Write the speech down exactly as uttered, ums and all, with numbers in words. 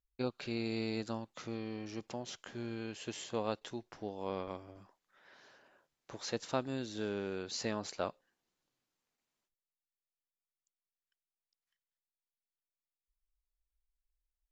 Ok, donc euh, je pense que ce sera tout pour, euh, pour cette fameuse euh, séance-là.